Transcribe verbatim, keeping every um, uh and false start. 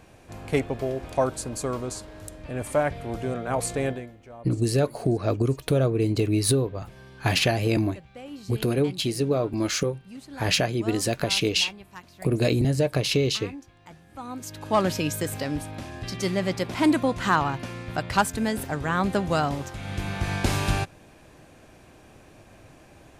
capable parts and service. And in fact, we're doing an outstanding job. Nuguzaku haguruktora burengero izoba hashahemwe. Gutore ukizi bwa gumosho hashahibiriza kasheshe. Kurga inaza kasheshe. Advanced quality systems to deliver dependable power for customers around the world.